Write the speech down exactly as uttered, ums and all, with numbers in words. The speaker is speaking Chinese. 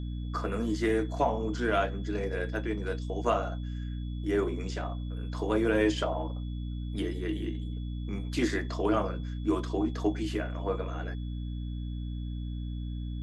可能一些矿物质啊什么之类的，它对那个头发也有影响。嗯，头发越来越少，也也也也，嗯，即使头上有头头皮癣或者干嘛的，